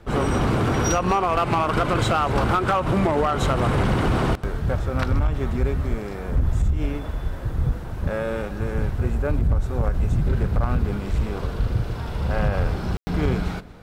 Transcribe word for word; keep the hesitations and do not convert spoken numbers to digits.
La main la marque le charbon, encore pour moi, personnellement, je dirais que si euh, le président du Faso a décidé de prendre des mesures euh, que